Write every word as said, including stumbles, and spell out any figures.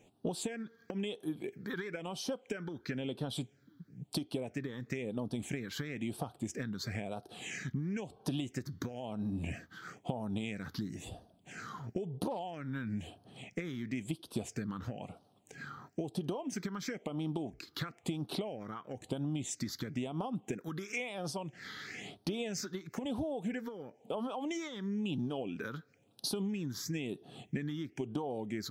Och sen om ni redan har köpt den boken eller kanske tycker att det inte är någonting för er, så är det ju faktiskt ändå så här att något litet barn har ni i ert liv. Och barnen är ju det viktigaste man har. Och till dem så kan man köpa min bok Kapten Klara och den mystiska diamanten. Och det är en sån... Det är en sån kommer ni ihåg hur det var? Om, om ni är min ålder så minns ni när ni gick på dagis